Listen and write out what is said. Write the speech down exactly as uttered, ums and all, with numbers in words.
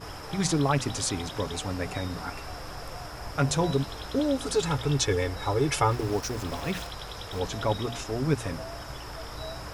He was delighted to see his brothers when they came back, and told them all that had happened to him, how he had found the Water of Life, brought a goblet full with him,